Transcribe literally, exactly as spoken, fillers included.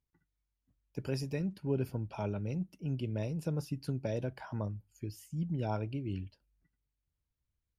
Der Präsident wurde vom Parlament in gemeinsamer Sitzung beider Kammern für sieben Jahre gewählt.